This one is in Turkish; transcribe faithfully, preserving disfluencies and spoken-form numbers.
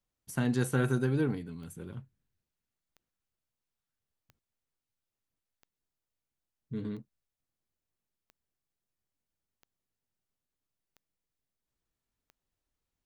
Sen cesaret edebilir miydin mesela? Hı hı.